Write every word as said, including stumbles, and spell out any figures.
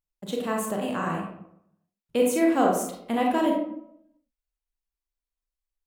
Jocasta A I. It's your host, and I've got a